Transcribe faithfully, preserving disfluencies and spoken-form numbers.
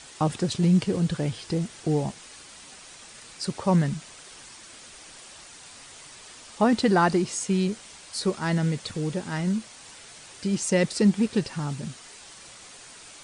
auf das linke und rechte Ohr zu kommen. Heute lade ich Sie zu einer Methode ein, die ich selbst entwickelt habe.